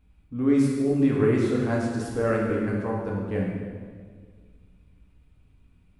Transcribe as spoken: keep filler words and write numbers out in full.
Louise only raised her hands despairingly and dropped them again.